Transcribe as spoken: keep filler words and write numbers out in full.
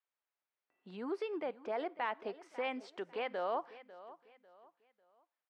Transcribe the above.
Using their telepathic sense together,